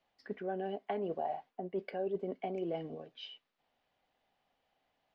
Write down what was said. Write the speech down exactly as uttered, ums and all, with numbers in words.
It could run anywhere and be coded in any language.